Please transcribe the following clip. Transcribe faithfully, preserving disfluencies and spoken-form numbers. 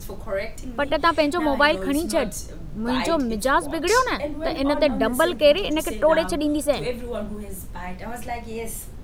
for correcting me. But ता पेंजो mobile खणी छड मुंजो मिजाज बिगड़ियो न त इन ते डंबल केरी इन के टोड़े छडींदी से. Everyone who has bite, I was like, yes.